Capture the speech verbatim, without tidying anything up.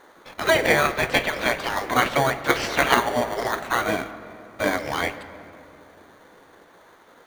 They do, they take into account, but I feel like this should have a little more credit than, like,